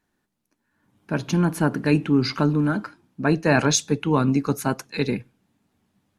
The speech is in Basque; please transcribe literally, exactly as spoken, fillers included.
Pertsonatzat gaitu euskaldunak, baita errespetu handikotzat ere.